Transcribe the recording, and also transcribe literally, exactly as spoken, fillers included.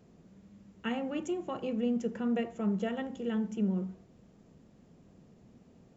I am waiting for Evelyn to come back from Jalan Kilang Timor